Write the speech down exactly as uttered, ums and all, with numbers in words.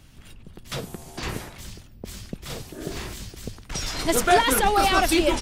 Let's blast our way out of here!